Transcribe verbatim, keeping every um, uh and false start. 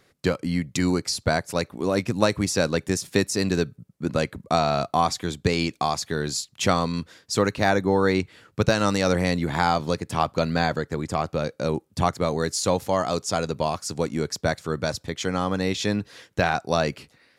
do, you do expect, like like like we said, like this fits into the like uh, Oscar's bait, Oscar's chum sort of category. But then on the other hand, you have like a Top Gun Maverick that we talked about uh, talked about, where it's so far outside of the box of what you expect for a Best Picture nomination that like